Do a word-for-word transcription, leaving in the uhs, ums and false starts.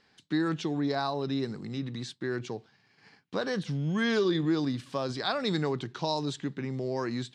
spiritual reality and that we need to be spiritual. But it's really, really fuzzy. I don't even know what to call this group anymore. It used to